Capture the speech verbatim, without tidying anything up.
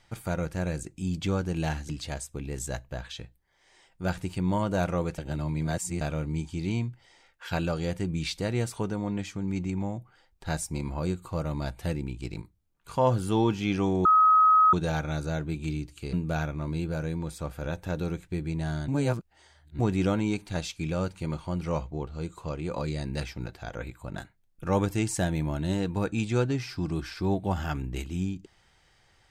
فراتر از ایجاد لحظه‌ای دلچسب و لذت بخشه. وقتی که ما در رابطه غنامیمتی قرار میگیریم، خلاقیت بیشتری از خودمون نشون میدیم و تصمیم‌های کارآمدتری میگیریم. خواه زوجی رو در نظر بگیرید که برنامه‌ای برای مسافرت تدارک ببینن، یا مدیران یک تشکیلات که میخوان راهبردهای کاری آیندهشون رو طراحی کنن. رابطه صمیمانه با ایجاد شور و شوق و همدلی